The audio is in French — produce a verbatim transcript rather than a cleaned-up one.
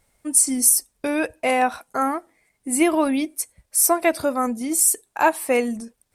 trente-six E R un zéro huit cent quatre-vingt-dix Affeldt